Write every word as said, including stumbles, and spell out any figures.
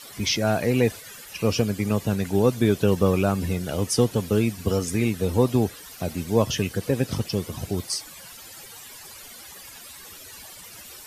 תשעה אלף. שלוש המדינות הנגועות ביותר בעולם הן ארצות הברית, ברזיל והודו. הדיווח של כתבת חדשות החוץ.